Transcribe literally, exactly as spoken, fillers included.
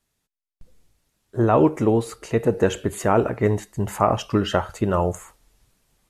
Lautlos klettert der Spezialagent den Fahrstuhlschacht hinauf.